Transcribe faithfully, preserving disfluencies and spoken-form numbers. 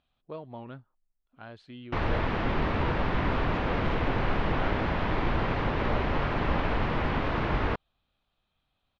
Well, Mona, I see you.